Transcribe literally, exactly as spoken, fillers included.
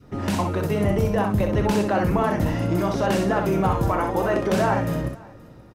Aunque tiene heridas que tengo que calmar y no salen lágrimas para poder llorar.